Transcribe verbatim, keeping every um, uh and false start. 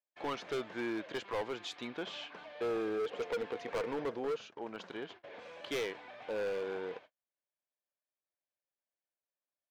Consta de três provas distintas. Uh, as pessoas podem participar numa, duas ou nas três. Que é... Uh,